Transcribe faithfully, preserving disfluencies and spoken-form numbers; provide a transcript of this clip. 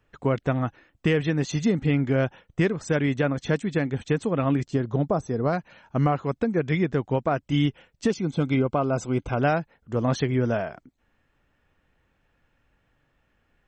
Kuartang Devjin Xi Jinping Derv Sarvi Jan Chachujan Chenso Rangli Jir Gompa Serva, Marco Tanga Digit Gopa Di, Jessin Sungi Yopa Laswi Tala, Roland Shigula.